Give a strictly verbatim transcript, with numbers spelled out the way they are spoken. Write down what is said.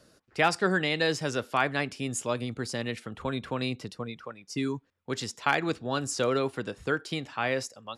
Teoscar Hernandez has a five nineteen slugging percentage from twenty twenty to twenty twenty-two, which is tied with Juan Soto for the thirteenth highest among